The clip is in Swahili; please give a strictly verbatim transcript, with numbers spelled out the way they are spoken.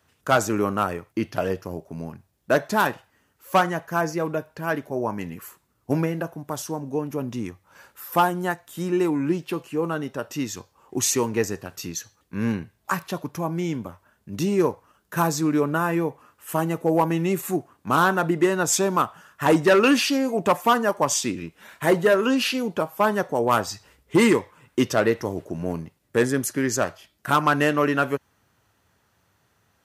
kazi ulionayo italetwa hukumuni. Daktari, fanya kazi ya udaktari kwa uaminifu. Umeenda kumpasua mgonjwa, ndio. Fanya kile ulichokiona ni tatizo, usiongeze tatizo. Mm. Acha kutoa mimba, ndio. Kazi ulionayo fanya kwa uaminifu, maana Biblia inasema haijalishi utafanya kwa siri, haijalishi utafanya kwa wazi, hiyo italetwa hukumuni. Penzi msikilizaji, kama neno linavyo